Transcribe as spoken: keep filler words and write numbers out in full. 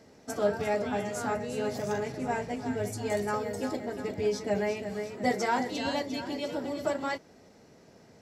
तौर पे आज हाजी साहब और शबाना की वालदा की वर्सी अल्लाह उनकी खिदमत में पेश कर रहे हैं। दर्जात की बुलंदी के लिए कबूल फरमा।